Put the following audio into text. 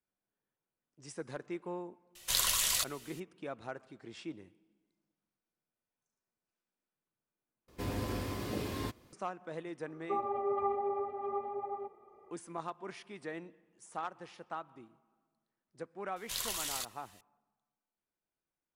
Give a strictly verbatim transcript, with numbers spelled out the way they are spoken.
जिस धरती को अनुग्रहित किया भारत की कृषि ने, साल पहले जन्मे उस महापुरुष की जैन सार्ध शताब्दी जब पूरा विश्व मना रहा है,